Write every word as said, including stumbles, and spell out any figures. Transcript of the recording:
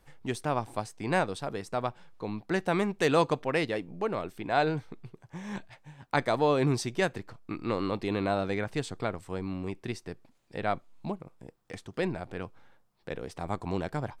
Yo estaba fascinado, ¿sabes? Estaba completamente loco por ella y, bueno, al final acabó en un psiquiátrico. No, no tiene nada de gracioso, claro, fue muy triste. Era, bueno, estupenda, pero, pero estaba como una cabra.